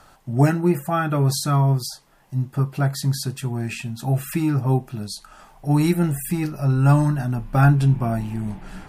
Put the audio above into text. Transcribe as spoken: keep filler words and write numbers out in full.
When we find ourselves in perplexing situations, or feel hopeless, or even feel alone and abandoned by you,